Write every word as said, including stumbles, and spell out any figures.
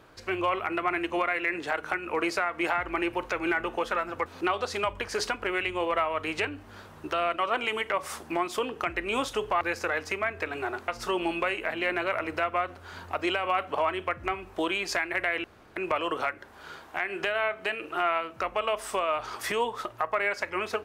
West Bengal, Andaman and Nicobar Island, Jharkhand, Odisha, Bihar, Manipur, Tamil Nadu, coastal Andhra Pradesh. Now the synoptic system prevailing over our region. The northern limit of monsoon continues to pass Rayalaseema and Telangana. Pass through Mumbai, Ahlianagar, Ahmedabad, Adilabad, Bhawanipatnam, Puri, Sandhead Island and Balurghat. And there are then a uh, couple of uh, few upper air cyclones